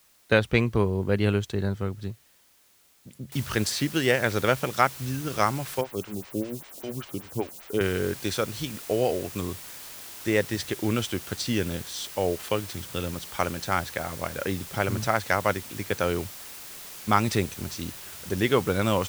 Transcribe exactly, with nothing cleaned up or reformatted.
deres penge på, hvad de har lyst til i Dansk Folkeparti? I princippet, ja. Altså, der er i hvert fald ret vide rammer for, hvad du må bruge gruppestøtten på. Øh, det er sådan helt overordnet. Det er, at det skal understøtte partiernes og folketingsmedlemmers parlamentariske arbejde. Og i det parlamentariske arbejde ligger der jo mange ting, kan man sige. Og det ligger jo blandt andet også